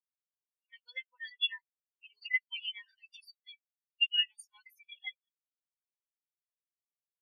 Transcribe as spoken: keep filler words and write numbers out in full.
Honako denboraldian, hirugarren mailara jaitsi zuten hiru arazoak zirela eta.